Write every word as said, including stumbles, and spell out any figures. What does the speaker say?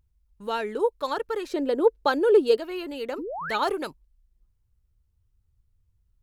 వాళ్ళు కార్పొరేషన్లను పన్నులు ఎగవేయనీయడం దారుణం.